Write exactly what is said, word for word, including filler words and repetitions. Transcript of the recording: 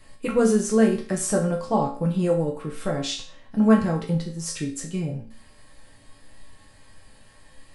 It was as late as seven o'clock when he awoke refreshed and went out into the streets again.